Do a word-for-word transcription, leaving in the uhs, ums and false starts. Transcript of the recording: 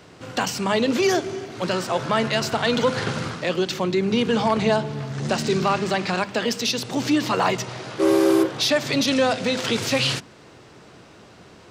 Das meinen wir. Und das ist auch mein erster Eindruck. Er rührt von dem Nebelhorn her, das dem Wagen sein charakteristisches Profil verleiht. Chefingenieur Wilfried Zech